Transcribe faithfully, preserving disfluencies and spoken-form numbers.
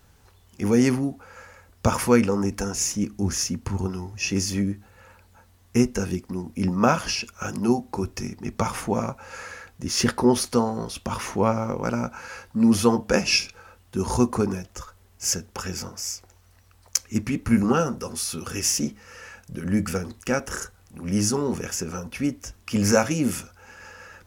Et voyez-vous, parfois il en est ainsi aussi pour nous. Jésus est avec nous, il marche à nos côtés, mais parfois des circonstances, parfois voilà, nous empêchent de reconnaître cette présence. Et puis plus loin dans ce récit de Luc vingt-quatre, nous lisons au verset vingt-huit qu'ils arrivent